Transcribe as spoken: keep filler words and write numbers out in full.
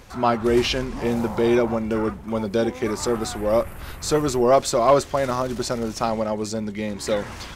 migration in the beta when there were when the dedicated servers were up servers were up so I was playing one hundred percent of the time when I was in the game. So